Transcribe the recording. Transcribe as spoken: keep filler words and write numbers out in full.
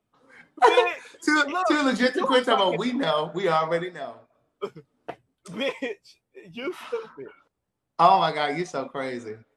too, look, too legit to quit talking about we know. We already know. Bitch, you stupid. Oh my God, you so crazy.